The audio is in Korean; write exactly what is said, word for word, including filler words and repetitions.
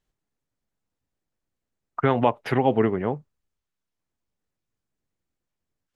그냥 막 들어가 버리군요.